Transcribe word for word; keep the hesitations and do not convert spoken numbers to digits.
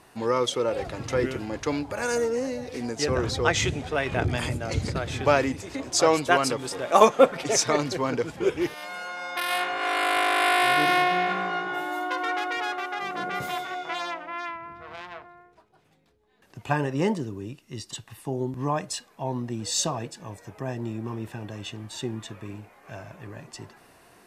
morale so that I can try it on my drum. In the yeah, sorry, so I shouldn't play that many notes. I should. But it, it sounds that's wonderful. Oh, okay. It sounds wonderful. The plan at the end of the week is to perform right on the site of the brand new Mummy Foundation, soon to be uh, erected.